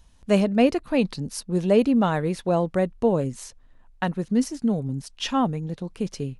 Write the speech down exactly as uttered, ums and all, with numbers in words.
They had made acquaintance with Lady Myrie's well-bred boys, and with Missus Norman's charming little Kitty.